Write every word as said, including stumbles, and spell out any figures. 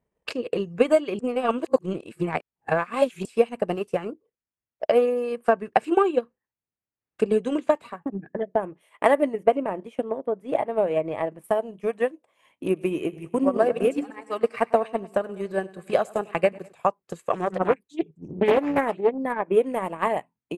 البِدَل اللي هي ممكن في ع عايش فيها إحنا كبنات يعني، آآ فبيبقى في مَيّة في الهدوم الفاتحة. فاهمة، أنا فاهمة. أنا بالنسبة لي ما عنديش النقطة دي، أنا ما يعني أنا باستخدم deodorant ي بي والله بيكون يا بنتي أنا بيم عايزة أقول لِك حتى وإحنا بنستخدم deodorant وفي أصلًا حاجات بتتحط في أمراض ما العَرق. بُصّي، بيمنع بيمنع بيمنع العرق.